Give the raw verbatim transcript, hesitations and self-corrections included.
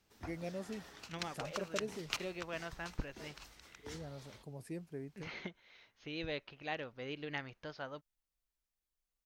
¿Quién ganó, sí? No me acuerdo. Parece. Creo que bueno, Sampras, sí. Sí, ganó, como siempre, ¿viste? Sí, pero es que claro, pedirle un amistoso a dos